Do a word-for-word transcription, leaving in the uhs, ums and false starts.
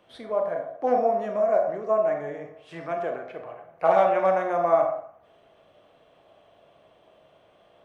စီးပွားထက်ပုံပုံမြင်မာတဲ့အမျိုးသားနိုင်ငံရေးရည်မှန်းချက်လည်းဖြစ်ပါတယ်ဒါဟာမြန်မာနိုင်ငံမှာ